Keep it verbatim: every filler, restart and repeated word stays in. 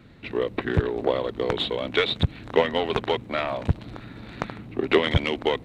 We were up here a while ago, so I'm just going over the book now. We're doing a new book